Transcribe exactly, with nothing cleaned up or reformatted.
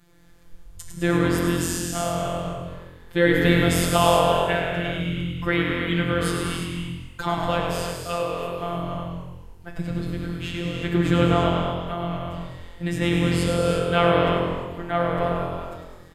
There was this uh, very famous scholar at the great university complex of, um, I think it was Vikram Shila, Vikram Shila, um, and his name was uh, Naro, or Narabana.